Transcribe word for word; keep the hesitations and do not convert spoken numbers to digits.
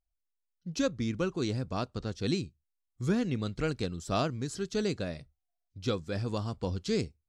जब बीरबल को यह बात पता चली, वह निमंत्रण के अनुसार मिस्र चले गए। जब वह वहां पहुंचे